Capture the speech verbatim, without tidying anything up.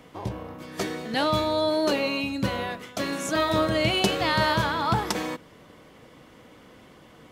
knowing there is only now.